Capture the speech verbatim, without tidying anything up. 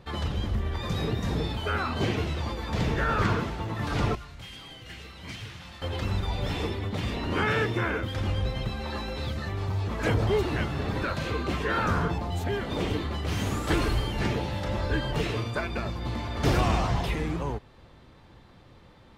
Stand up. K O.